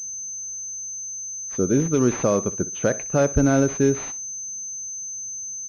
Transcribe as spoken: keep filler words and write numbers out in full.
So this is the result of the track type analysis.